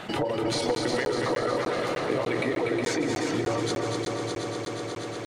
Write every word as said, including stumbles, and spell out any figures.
Part of the smoke and mirror crowd. They ought to get what they see, you know what I'm saying?